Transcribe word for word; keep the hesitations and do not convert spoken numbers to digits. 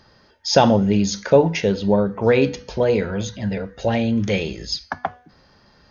Some of these coaches were great players in their playing days.